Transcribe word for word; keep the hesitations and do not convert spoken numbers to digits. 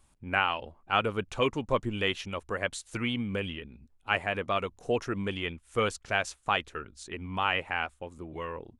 Now, out of a total population of perhaps three million, I had about a quarter million first-class fighters in my half of the world.